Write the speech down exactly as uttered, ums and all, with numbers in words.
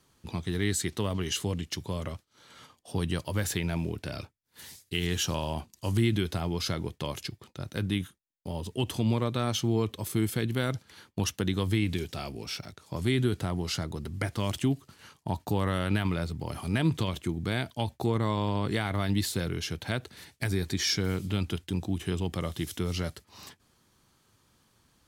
egy részét továbbra is fordítsuk arra, hogy a veszély nem múlt el, és a, a védőtávolságot tartsuk. Tehát eddig az otthonmaradás volt a fő fegyver, most pedig a védőtávolság. Ha a védőtávolságot betartjuk, akkor nem lesz baj. Ha nem tartjuk be, akkor a járvány visszaerősödhet, ezért is döntöttünk úgy, hogy az operatív törzset